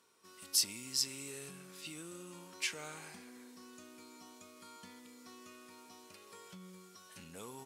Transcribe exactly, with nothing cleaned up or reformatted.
It's easy if you try.